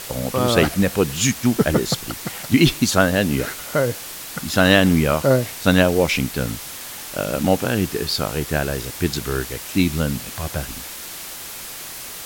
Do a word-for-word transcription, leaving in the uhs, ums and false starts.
On trouve ah, ça ne tenait pas du tout à l'esprit. Lui, il s'en allait à New York. Ouais. Il s'en allait à New York. Ouais. Il s'en allait à Washington. Euh, mon père était, ça aurait été à l'aise à Pittsburgh, à Cleveland, mais pas à Paris.